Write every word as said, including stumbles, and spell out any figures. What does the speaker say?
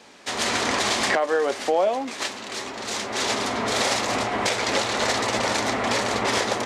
Cover it with foil.